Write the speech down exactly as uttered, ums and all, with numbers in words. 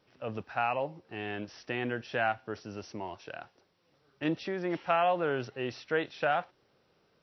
of the paddle and standard shaft versus a small shaft. In choosing a paddle, there's a straight shaft.